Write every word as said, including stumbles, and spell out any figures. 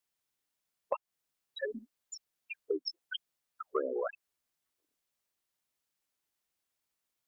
Railway.